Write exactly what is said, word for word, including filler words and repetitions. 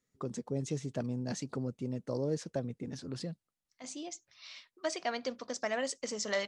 consecuencias y también así como tiene todo eso, también tiene solución. Así es. Básicamente, en pocas palabras, es eso, la